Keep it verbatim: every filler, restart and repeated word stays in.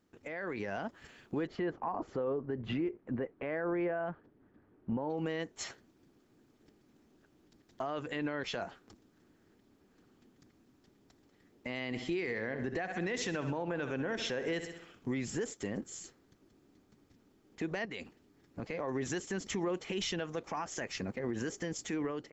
area, which is also the ge the area moment of inertia. And here, the definition of moment of inertia is resistance to bending, okay, or resistance to rotation of the cross section, okay, resistance to rotation.